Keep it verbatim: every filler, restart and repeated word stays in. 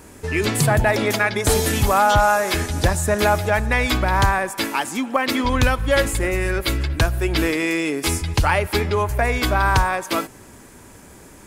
Youths are dying at the city, why? Just to love your neighbors as you and you love yourself. Nothing less. Try for do favors for